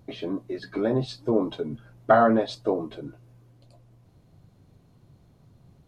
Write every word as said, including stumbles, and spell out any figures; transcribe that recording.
Is Glenys Thornton, Baroness Thornton.